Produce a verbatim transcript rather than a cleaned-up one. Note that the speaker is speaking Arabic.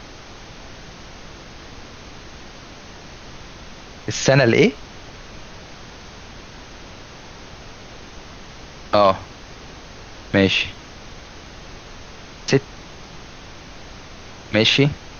السنة الايه؟ اه ماشي. ست. ماشي.